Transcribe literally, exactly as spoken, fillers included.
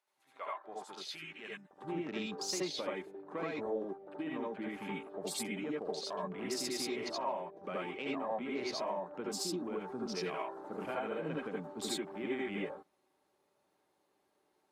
Was Brazilian twee drie zes vijf Craig twee nul twee vier of stuur die e-pos aan B C C S A by N A B S A punt co punt za. Vir verdere inligting besoek w w w